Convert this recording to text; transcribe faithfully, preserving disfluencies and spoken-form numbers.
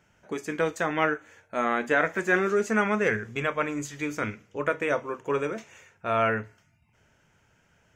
কোয়েশ্চেনটা হচ্ছে আমার যে আর একটা চ্যানেল রয়েছে না আমাদের বিনা পানি ইনস্টিটিউশন, ওটাতে আপলোড করে দেবে। আর